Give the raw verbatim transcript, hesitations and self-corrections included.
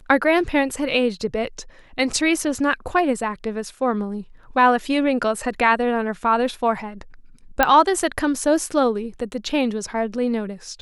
Our grandparents had aged a bit, and Therese was not quite as active as formerly, while a few wrinkles had gathered on her father's forehead. But all this had come so slowly that the change was hardly noticed.